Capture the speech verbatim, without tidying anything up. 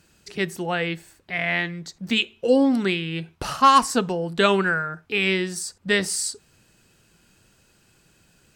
kid's life, and the only possible donor is this